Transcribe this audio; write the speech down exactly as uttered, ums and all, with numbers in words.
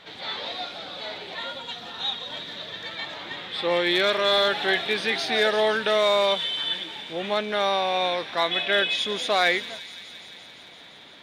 So here uh, twenty-six year old uh, woman uh, committed suicide.